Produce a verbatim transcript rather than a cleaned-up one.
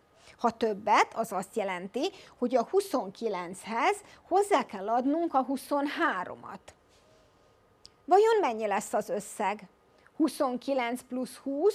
Ha többet, az azt jelenti, hogy a huszonkilenchez hozzá kell adnunk a huszonháromat. Vajon mennyi lesz az összeg? huszonkilenc plusz húsz,